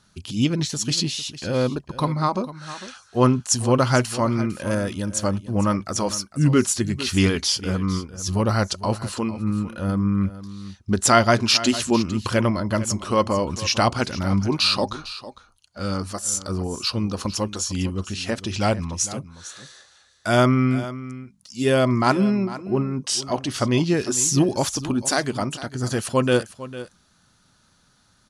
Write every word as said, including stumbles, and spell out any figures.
G, wenn ich das richtig äh, mitbekommen habe. Und sie wurde halt von äh, ihren zwei Mitbewohnern also aufs Übelste gequält. Ähm, sie wurde halt aufgefunden ähm, mit zahlreichen Stichwunden, Brennungen am ganzen Körper und sie starb halt an einem Wundschock, äh, was also schon davon zeugt, dass sie wirklich heftig leiden musste. Ähm, ihr Mann und auch die Familie ist so oft zur Polizei gerannt und hat gesagt, hey Freunde,